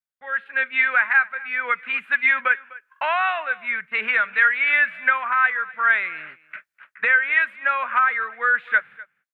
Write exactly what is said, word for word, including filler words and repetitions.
portion of you, a half of you, a piece of you, but all of you to him. There is no higher praise. There is no higher worship.